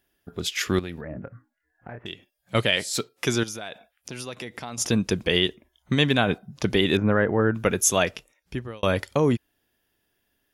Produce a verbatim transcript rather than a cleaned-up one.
was truly random. I see. Okay, because so, there's that, there's like a constant debate. Maybe not a debate isn't the right word, but it's like people are like, oh,